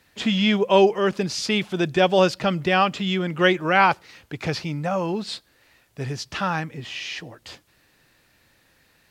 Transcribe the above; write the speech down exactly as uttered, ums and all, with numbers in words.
to you, O earth and sea, for the devil has come down to you in great wrath, because he knows that his time is short.